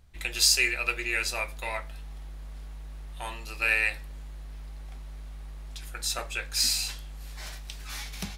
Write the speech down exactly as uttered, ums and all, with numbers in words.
You can just see the other videos I've got on there, different subjects.